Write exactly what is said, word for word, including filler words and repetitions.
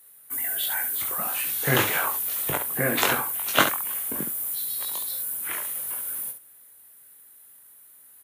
On the other side of this garage. There they go. There they go.